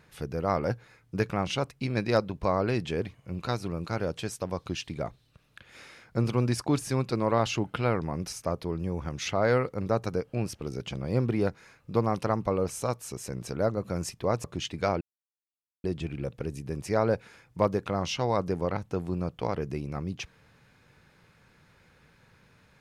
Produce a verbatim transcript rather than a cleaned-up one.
federale, declanșat imediat după alegeri, în cazul în care acesta va câștiga. Într-un discurs ținut în orașul Claremont, statul New Hampshire, în data de unsprezece noiembrie, Donald Trump a lăsat să se înțeleagă că în situația câștiga alegerile prezidențiale va declanșa o adevărată vânătoare de inamici